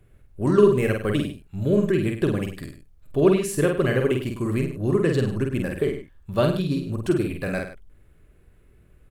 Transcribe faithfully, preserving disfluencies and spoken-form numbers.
உள்ளூர் நேரப்படி மூன்று எட்டு மணிக்கு போலீஸ் சிறப்பு நடவடிக்கை குழுவின் ஒரு டஜன் உறுப்பினர்கள் வங்கியை முற்றுகையிட்டனர்.